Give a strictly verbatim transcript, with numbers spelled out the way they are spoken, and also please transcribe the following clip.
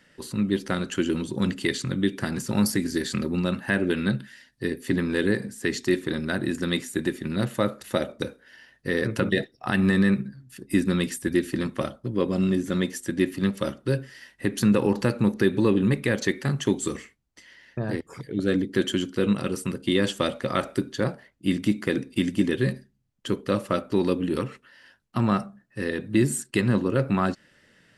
olsun. Bir tane çocuğumuz on iki yaşında, bir tanesi on sekiz yaşında. Bunların her birinin e, filmleri, seçtiği filmler, izlemek istediği filmler farklı farklı. Hı E, hı. Tabii annenin izlemek istediği film farklı, babanın izlemek istediği film farklı. Hepsinde ortak noktayı bulabilmek gerçekten çok zor. E, Evet. Özellikle çocukların arasındaki yaş farkı arttıkça ilgi kal- ilgileri çok daha farklı olabiliyor. Ama e, biz genel olarak